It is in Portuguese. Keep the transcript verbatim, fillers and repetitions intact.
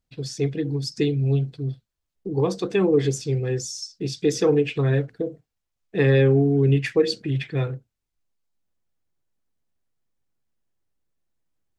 Eu sempre gostei muito, gosto até hoje, assim, mas especialmente na época, é o Need for Speed, cara.